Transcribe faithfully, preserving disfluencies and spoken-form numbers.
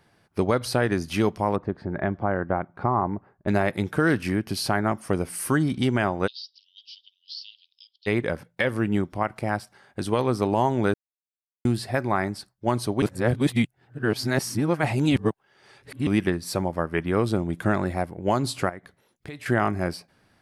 The website is geopolitics and empire dot com, and I encourage you to sign up for the free email list to receive an update of every new podcast, as well as a long list of news headlines once a week. We deleted some of our videos, and we currently have one strike. Patreon has